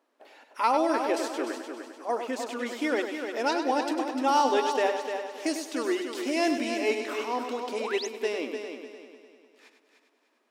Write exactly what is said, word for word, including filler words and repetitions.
Our history, our history here, and I want to acknowledge that history can be a complicated thing.